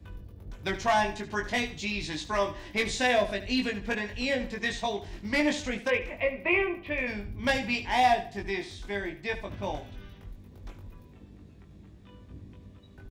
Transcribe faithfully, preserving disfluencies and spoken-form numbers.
They're trying to protect Jesus from himself and even put an end to this whole ministry thing. And then to maybe add to this very difficult